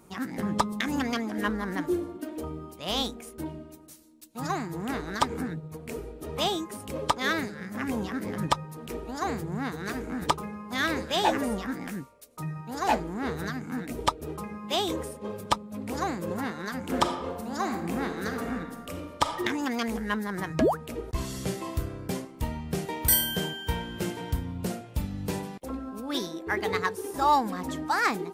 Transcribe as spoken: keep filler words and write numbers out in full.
Thanks. Thanks. Thanks. Thanks. We are gonna have so much fun.